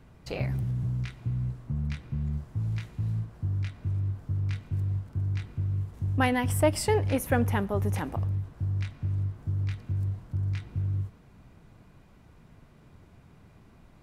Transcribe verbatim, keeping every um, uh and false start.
chair. My next section is from temple to temple.